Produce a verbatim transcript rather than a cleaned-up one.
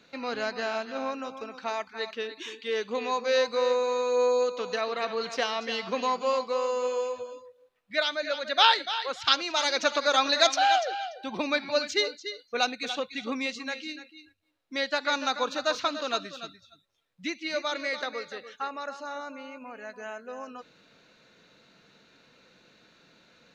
মরা গেল নতুন খাট রেখে কে ঘুমোবে গো? তো দেওরা বলছে আমি ঘুমোবো গো। গ্রামের লোক বলছে ভাই ও স্বামী মারা গেছে তোকে রং লেগেছে তুই ঘুমাই বলছি? বলে আমি কি সত্যি ঘুমিয়েছি নাকি? মেয়েটা কান্না করছে তার সান্ত্বনা দিচ্ছি। দ্বিতীয়বার মেয়েটা বলছে আমার স্বামী মরে গেল।